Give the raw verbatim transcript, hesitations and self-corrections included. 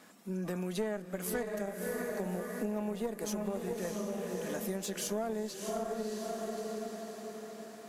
de muller perfecta como unha muller que só pode ter relacións sexuales